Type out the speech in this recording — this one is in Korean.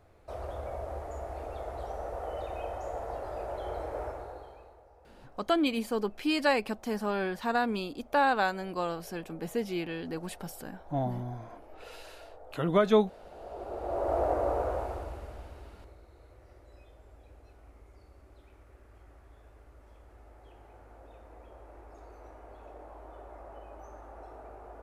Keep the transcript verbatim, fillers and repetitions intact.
어떤 일이 있어도 피해자의 곁에 설 사람이 있다라는 것을 좀 메시지를 내고 싶었어요. 어, 네. 결과적